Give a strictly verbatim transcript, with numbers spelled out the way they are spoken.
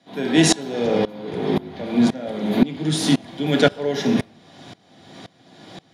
весело, там, не знаю, не грустить, думать о хорошем.